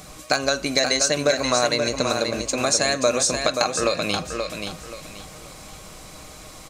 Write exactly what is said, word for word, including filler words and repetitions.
tanggal tiga Desember kemarin nih teman-teman, cuma saya baru sempat upload nih.